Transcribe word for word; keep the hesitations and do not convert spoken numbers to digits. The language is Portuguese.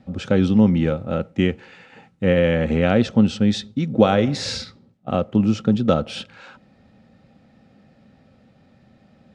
buscar isonomia, a ter é, reais condições iguais a todos os candidatos.